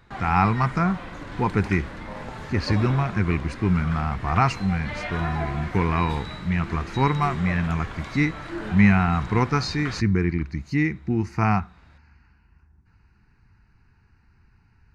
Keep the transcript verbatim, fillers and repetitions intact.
τα άλματα που απαιτεί. Και σύντομα ευελπιστούμε να παράσχουμε στον ελληνικό λαό μια πλατφόρμα, μια εναλλακτική, μια πρόταση συμπεριληπτική που θα